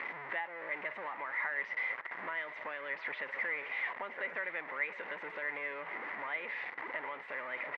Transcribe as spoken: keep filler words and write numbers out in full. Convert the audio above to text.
better and gets a lot more heart. Mild spoilers for Schitt's Creek. Once they sort of embrace that this is their new life, and once they're like,